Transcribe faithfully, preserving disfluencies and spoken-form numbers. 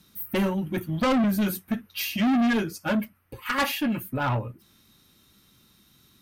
filled with roses, petunias, and passion flowers.